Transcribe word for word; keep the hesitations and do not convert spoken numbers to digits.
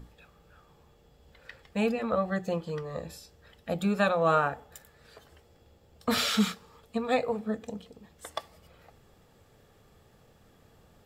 I don't know. Maybe I'm overthinking this. I do that a lot. Am I overthinking this?